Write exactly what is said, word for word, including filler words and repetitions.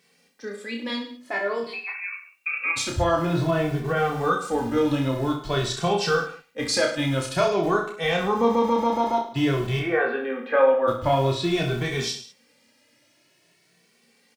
Drew Friedman, Federal News. The department is laying the groundwork for building a workplace culture accepting of telework, and D O D has a new telework policy, and the biggest